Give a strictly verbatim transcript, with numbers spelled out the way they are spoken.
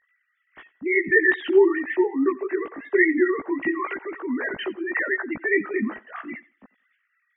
Niente, nessuno in fondo poteva costringerlo a continuare quel commercio così carico di pericoli mortali.